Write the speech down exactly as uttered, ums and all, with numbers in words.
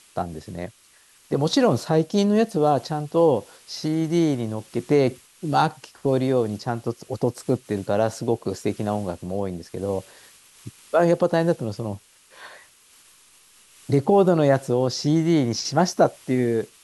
たんですね。で、もちろん最近のやつはちゃんと シーディー に乗っけてうまく聞こえるようにちゃんと音作ってるからすごく素敵な音楽も多いんですけど、一番やっぱ大変だったのはそのレコードのやつを シーディー にしましたっていう